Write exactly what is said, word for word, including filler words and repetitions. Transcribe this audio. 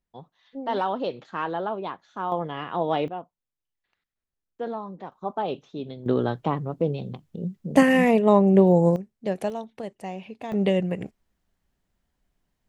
แต่เราอืมเห็นคลาสแล้วเราอยากเข้านะเอาไว้แบบจะลองกลับเข้าไปอีกทีหนึ่งดูแล้วกันว่าเป็นยังไงอืได้มลองดูเดี๋ยวจะลองเปิดใจให้การเดินเหมือน